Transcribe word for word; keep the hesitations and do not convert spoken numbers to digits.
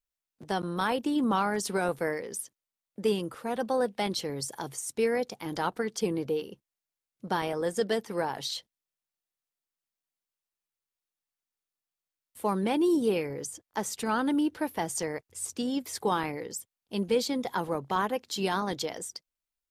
The Mighty Mars Rovers: The Incredible Adventures of Spirit and Opportunity by Elizabeth Rush. For many years, astronomy professor Steve Squyres envisioned a robotic geologist